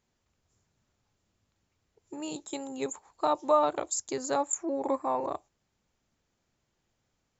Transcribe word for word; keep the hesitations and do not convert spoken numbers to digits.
митинги в хабаровске за фургала